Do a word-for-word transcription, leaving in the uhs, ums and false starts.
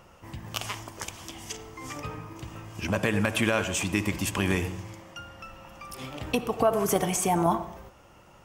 Je m'appelle Matula, je suis détective privé. Et pourquoi vous vous adressez à moi?